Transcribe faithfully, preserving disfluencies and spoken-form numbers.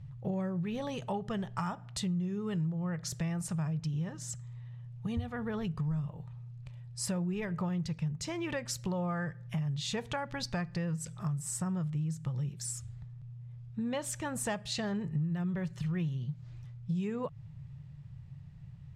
or really open up to new and more expansive ideas, we never really grow. So we are going to continue to explore and shift our perspectives on some of these beliefs. Misconception number three. You